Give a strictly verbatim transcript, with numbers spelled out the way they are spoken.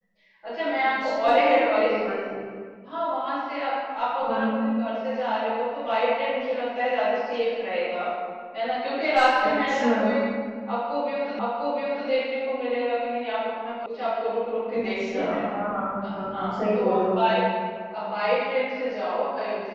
अच्छा, मैं आपको और एक अच्छा। एडवाइस देती हूँ। हाँ, वहां से आप आप अगर हाँ। अपने घर से जा रहे हो तो बाई ट्रेन मुझे लगता है ज्यादा सेफ रहेगा, है ना, क्योंकि रास्ते में ऐसा अच्छा। कोई आपको व्यू तो आपको व्यू तो देखने को मिलेगा कि नहीं, आप अपना कुछ आपको रुक रुक के अच्छा। देखना है। हाँ हाँ हाँ हाँ हाँ, हाँ, सही तो बोल आप रहे हो। बाई आप बाई ट्रेन से जाओ अयोध्या